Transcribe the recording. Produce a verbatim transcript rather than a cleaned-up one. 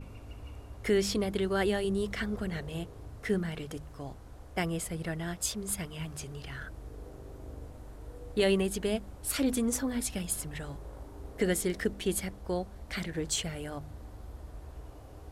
그 신하들과 여인이 강권하매 그 말을 듣고 땅에서 일어나 침상에 앉으니라. 여인의 집에 살진 송아지가 있으므로 그것을 급히 잡고 가루를 취하여